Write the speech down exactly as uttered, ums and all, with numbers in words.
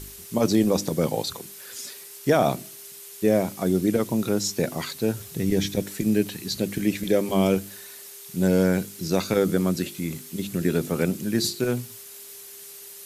Mal sehen, was dabei rauskommt. Ja, der Ayurveda-Kongress, der achte, der hier stattfindet, ist natürlich wieder mal eine Sache, wenn man sich die nicht nur die Referentenliste